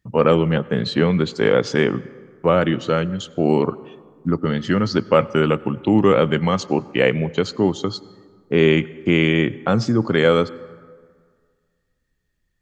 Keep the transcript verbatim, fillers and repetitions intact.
parado mi atención desde hace varios años por lo que mencionas de parte de la cultura, además porque hay muchas cosas eh, que han sido creadas